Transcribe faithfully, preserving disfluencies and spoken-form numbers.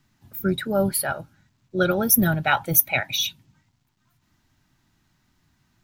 Frutuoso. Little is known about this parish.